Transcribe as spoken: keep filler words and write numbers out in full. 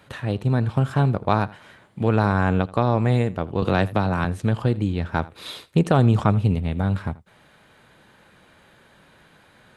ไทยที่มันค่อนข้างแบบว่าโบราณแล้วก็ไม่แบบ work life balance ไม่ค่อยดีอะครับนี่จอยมีความเห็นยังไงบ้างครับ